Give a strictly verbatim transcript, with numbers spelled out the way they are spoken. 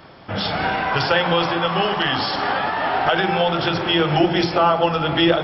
The same was in the movies. I didn't want to just be a movie star, I wanted to be a